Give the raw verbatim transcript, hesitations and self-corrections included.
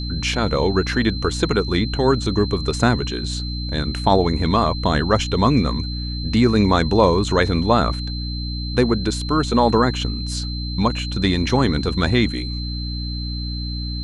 Shadow retreated precipitately towards a group of the savages, and following him up, I rushed among them, dealing my blows right and left. They would disperse in all directions, much to the enjoyment of Mehavi.